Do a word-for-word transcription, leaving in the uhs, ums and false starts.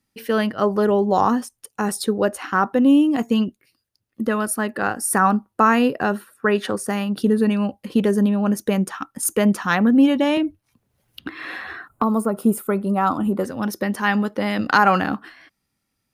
feeling a little lost as to what's happening. I think there was like a sound bite of Rachel saying he doesn't even he doesn't even want to spend t- spend time with me today. Almost like he's freaking out and he doesn't want to spend time with them. I don't know.